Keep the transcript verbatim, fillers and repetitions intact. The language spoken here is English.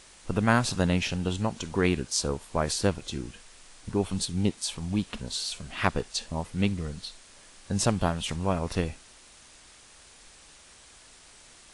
For the mass of the nation does not degrade itself by servitude. It often submits from weakness, from habit, or from ignorance, and sometimes from loyalty.